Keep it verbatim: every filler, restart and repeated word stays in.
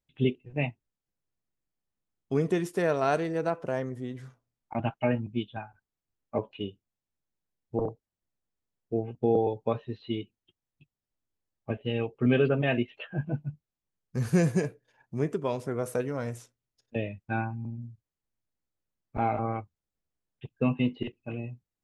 Netflix, é? O Interestelar, ele é da Prime Video. A da Prime Video, ah, ok. Vou, vou, vou, vou assistir. Vai ser o primeiro da minha lista. Muito bom, você vai gostar demais. É, a, a ficção científica, né?